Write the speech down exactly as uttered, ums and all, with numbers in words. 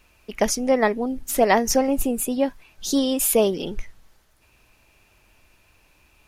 Para la promoción del álbum se lanzó el sencillo "He is Sailing".